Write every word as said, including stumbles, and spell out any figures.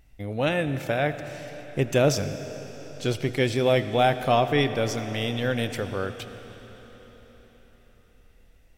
When, in fact, it doesn't. Just because you like black coffee doesn't mean you're an introvert.